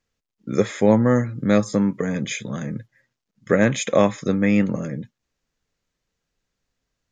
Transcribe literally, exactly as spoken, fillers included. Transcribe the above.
The former Meltham Branch Line branched off the main line.